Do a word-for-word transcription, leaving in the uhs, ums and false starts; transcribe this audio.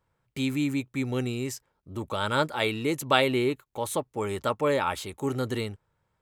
TV विकपी मनीस दुकानांत आयिल्लेच बायलेक कसो पळयता पळय आशेकूर नदरेन.